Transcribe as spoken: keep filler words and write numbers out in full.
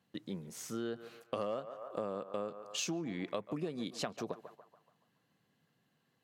隐私而呃呃疏于而不愿意向主管